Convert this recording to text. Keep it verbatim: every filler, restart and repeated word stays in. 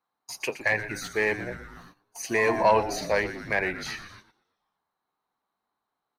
master and his former slave outside marriage.